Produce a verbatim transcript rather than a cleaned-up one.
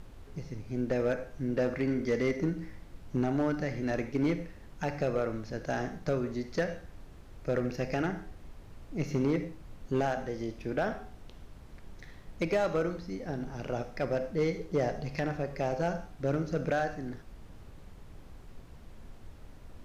hin dabrin jedheetin namoota hin argineef akka barumsa ta'u jecha barumsa kana isiniif laadha jechuudha. Egaa barumsi an arraaf qabadhee dhiyaadhe kana fakkaata. Barumsa biraatiin